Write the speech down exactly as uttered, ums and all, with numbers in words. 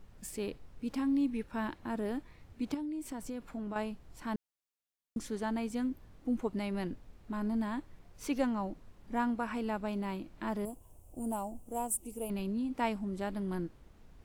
से बिथांनि बिफा आरो बिथांनि सासे फंबाय सानै सुजानायजों बुंफबनायमोन, मानोना सिगाङाव रां बाहायलाबायनाय आरो उनाव राज बिग्रायनायनि दाय हमजादोंमोन।